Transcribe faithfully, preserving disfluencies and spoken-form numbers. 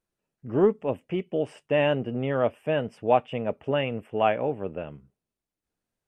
Group of people stand near a fence watching a plane fly over them.